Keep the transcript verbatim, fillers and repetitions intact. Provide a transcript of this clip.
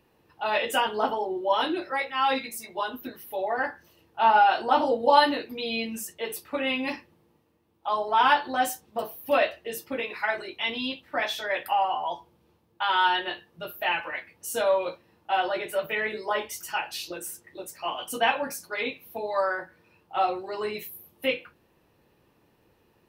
Uh, it's on level one right now. You can see one through four. Uh, level one means it's putting a lot less, the foot is putting hardly any pressure at all on the fabric. So uh, like it's a very light touch, let's, let's call it. So that works great for a really thick